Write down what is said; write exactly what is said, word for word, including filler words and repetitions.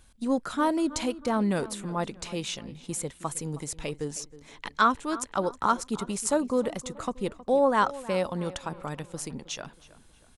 "You will kindly take down notes from my dictation," he said, fussing with his papers, "and afterwards I will ask you to be so good as to copy it all out fair on your typewriter for signature."